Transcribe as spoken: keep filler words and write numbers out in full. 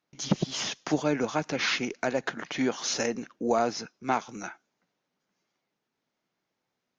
L'édifice pourrait le rattacher à la culture Seine-Oise-Marne.